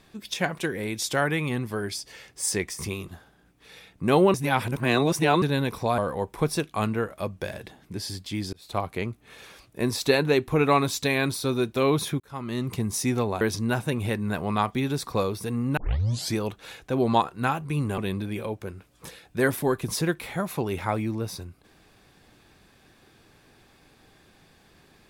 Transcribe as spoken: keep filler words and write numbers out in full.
Luke chapter eight, starting in verse sixteen. No one puts it in a closet or puts it under a bed. This is Jesus talking. Instead, they put it on a stand so that those who come in can see the light. There is nothing hidden that will not be disclosed, and nothing sealed that will not be known into the open. Therefore, consider carefully how you listen.